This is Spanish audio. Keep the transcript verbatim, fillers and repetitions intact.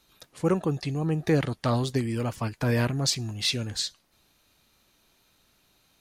fueron continuamente derrotados debido a la falta de armas y municiones.